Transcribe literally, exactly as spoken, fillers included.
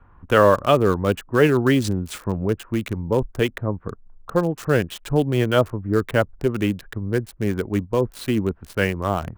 There are other, much greater reasons from which we can both take comfort. Colonel Trench told me enough of your captivity to convince me that we both see with the same eyes.